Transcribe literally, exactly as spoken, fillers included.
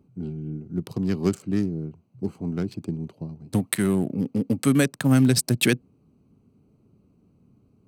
Le, le premier reflet euh, au fond de l'œil, c'était nous trois. Oui. Donc, euh, on, on peut mettre quand même la statuette